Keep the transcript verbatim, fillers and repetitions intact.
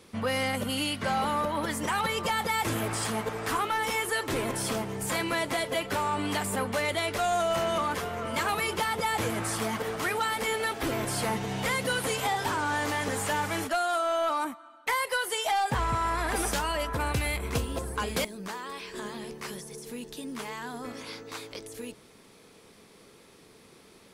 Where he goes, now he got that itch, yeah. Karma is a bitch, yeah. Same way that they come, that's the way they go. Now we got that itch, yeah. Rewinding the pitch, yeah. There goes the alarm and the sirens go. There goes the alarm. I saw it coming. I feel my heart, cause it's freaking out. It's freaking